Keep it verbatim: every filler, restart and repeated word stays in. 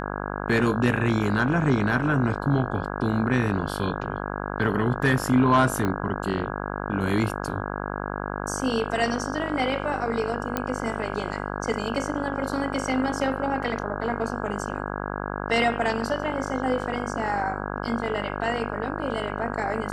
pero de rellenarlas, rellenarlas no es como costumbre de nosotros. Pero creo que ustedes sí lo hacen porque lo he visto. Sí, para nosotros la arepa obligado tiene que ser rellena. O sea, tiene que ser una persona que sea demasiado floja que le coloque la cosa por encima. Pero para nosotros esa es la diferencia entre la arepa de Colombia y la arepa acá en Venezuela.